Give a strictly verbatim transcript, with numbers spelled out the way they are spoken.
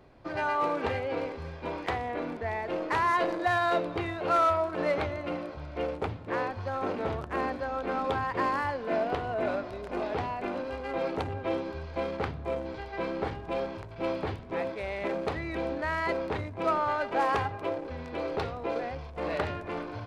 Lonely, and that I love you only. I don't know, I don't know why I love you, but I do. I can't sleep nights because I